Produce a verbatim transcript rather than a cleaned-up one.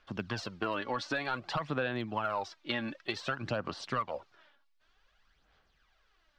for the disability, or saying I'm tougher than anyone else in a certain type of struggle.